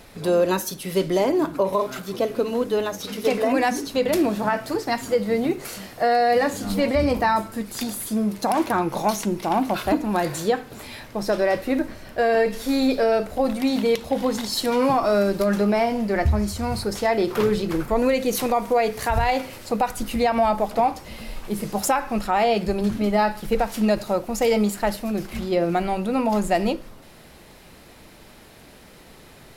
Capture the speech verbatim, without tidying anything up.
de l'Institut Veblen. Aurore, tu dis quelques mots de l'Institut Veblen ? Quelques mots de l'Institut Veblen. Bonjour à tous, merci d'être venus. Euh, L'Institut Veblen est un petit think tank, un grand think tank en fait, on va dire, pour faire de la pub, euh, qui euh, produit des propositions euh, dans le domaine de la transition sociale et écologique. Donc pour nous, les questions d'emploi et de travail sont particulièrement importantes. Et c'est pour ça qu'on travaille avec Dominique Méda, qui fait partie de notre conseil d'administration depuis euh, maintenant de nombreuses années.